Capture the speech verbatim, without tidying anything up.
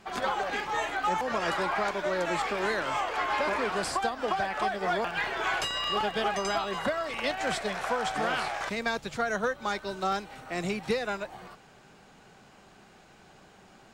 moment, I think, probably of his career. Definitely just stumbled back into the run with a bit of a rally. Very interesting first round. Yes. Came out to try to hurt Michael Nunn, and he did on